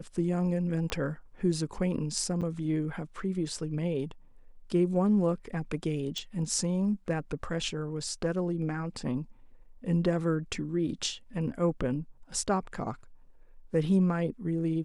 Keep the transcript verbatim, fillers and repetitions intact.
If the young inventor, whose acquaintance some of you have previously made, gave one look at the gauge, and seeing that the pressure was steadily mounting, endeavored to reach and open a stopcock, that he might relieve